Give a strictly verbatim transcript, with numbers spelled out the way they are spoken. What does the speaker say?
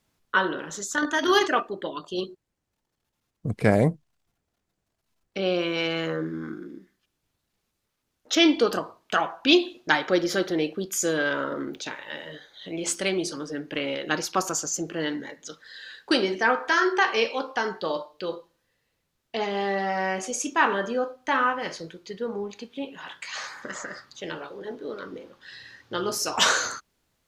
Allora, sessantadue troppo pochi. Ok. Ehm, cento tro- troppi. Dai, poi di solito nei quiz, ehm, cioè, gli estremi sono sempre, la risposta sta sempre nel mezzo. Quindi tra ottanta e ottantotto. Eh, se si parla di ottave, sono tutti e due multipli, porca, ce n'avrà una in più, una in meno, non lo so.